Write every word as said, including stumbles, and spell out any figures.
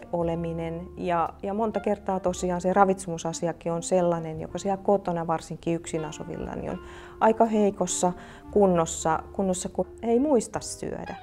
oleminen ja, ja monta kertaa tosiaan se ravitsemusasiakin on sellainen, joka siellä kotona varsinkin yksin asuvilla niin on aika heikossa kunnossa, kunnossa kun ei muista syödä.